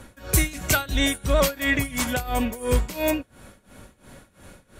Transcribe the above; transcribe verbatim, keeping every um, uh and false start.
चाली गोरड़ी लांबो गुम